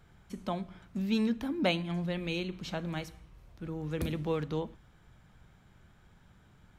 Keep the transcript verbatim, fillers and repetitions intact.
esse tom vinho também. É um vermelho puxado mais pro vermelho bordô.